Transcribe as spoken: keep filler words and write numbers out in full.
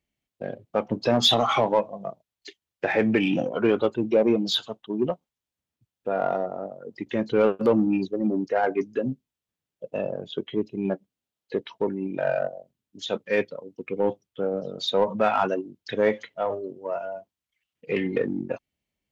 فكنت أنا بصراحة بحب الرياضات الجري مسافات طويلة. فدي كانت رياضة بالنسبة لي ممتعة جدا. آه، فكرة إنك تدخل آه، مسابقات أو بطولات، آه، سواء بقى على التراك أو آه، ال-